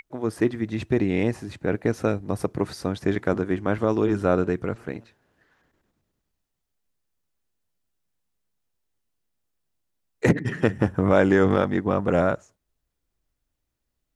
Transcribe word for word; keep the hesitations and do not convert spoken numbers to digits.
com você, dividir experiências. Espero que essa nossa profissão esteja cada vez mais valorizada daí pra frente. Valeu, meu amigo. Um abraço.